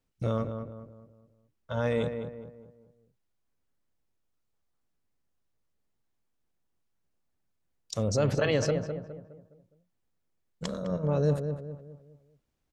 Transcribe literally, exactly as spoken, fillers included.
اه. اي. انا سنة في تانية سنة. آه بعدين.